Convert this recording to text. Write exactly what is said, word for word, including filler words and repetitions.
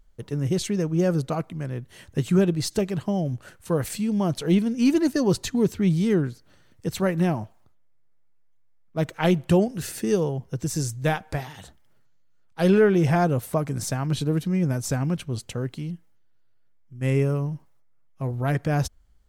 in the history that we have is documented that you had to be stuck at home for a few months, or even even if it was two or three years, it's right now. Like, I don't feel that this is that bad. I literally had a fucking sandwich delivered to me, and that sandwich was turkey, mayo, a ripe ass